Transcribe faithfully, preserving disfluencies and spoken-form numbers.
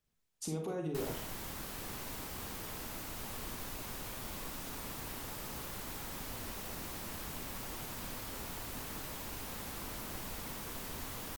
¿Sí me puede ayudar?